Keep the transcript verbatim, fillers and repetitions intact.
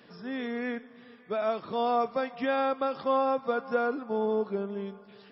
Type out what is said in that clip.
زين فأخافك مخافة المغلين